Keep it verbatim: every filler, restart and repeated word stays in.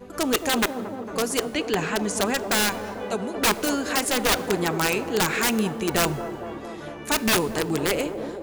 Công nghệ cao một có diện tích là hai mươi sáu héc ta, tổng mức đầu tư hai giai đoạn của nhà máy là hai nghìn tỷ đồng. Phát biểu tại buổi lễ,